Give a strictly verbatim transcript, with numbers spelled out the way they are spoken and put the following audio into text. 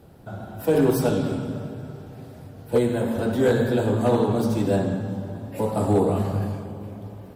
فليصلي فإن قد جعلت له الأرض مسجدا وطهورا.